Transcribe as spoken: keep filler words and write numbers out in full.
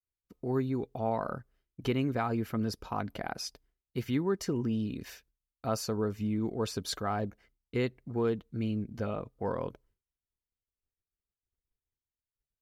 or you are getting value from this podcast, if you were to leave us a review or subscribe, it would mean the world.